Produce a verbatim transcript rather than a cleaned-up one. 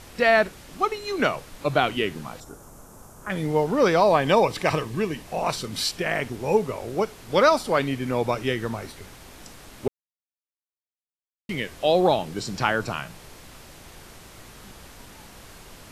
Dad, what do you know about Jägermeister? I mean, well, really, all I know is it's got a really awesome stag logo. What what else do I need to know about Jägermeister? Well, you're getting it all wrong this entire time.